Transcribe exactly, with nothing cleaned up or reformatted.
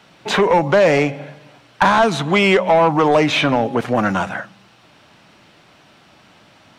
to obey as we are relational with one another.